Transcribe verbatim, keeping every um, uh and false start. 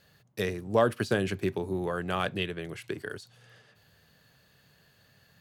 a large percentage of people who are not native English speakers.